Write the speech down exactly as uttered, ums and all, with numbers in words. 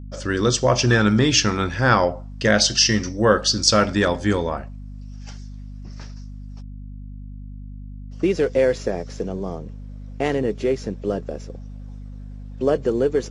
three, let's watch an animation on how gas exchange works inside of the alveoli. These are air sacs in a lung and an adjacent blood vessel. Blood delivers